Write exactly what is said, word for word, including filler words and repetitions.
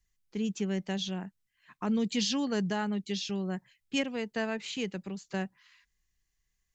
третьего этажа. Оно тяжелое, да, оно тяжелое. Первое это вообще, это просто